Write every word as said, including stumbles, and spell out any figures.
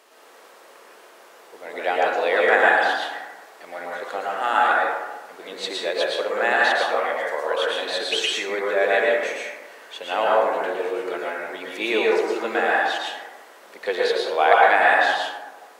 We're going to go down to the layer mask, and we're going to click on hide. And we can see that's put a mask on here for us, and it's obscured that image. So now what we're going to do is we're going to reveal through the mask, because it's a black mask,